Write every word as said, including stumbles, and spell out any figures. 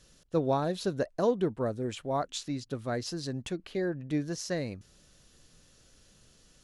The wives of the elder brothers watched these devices and took care to do the same.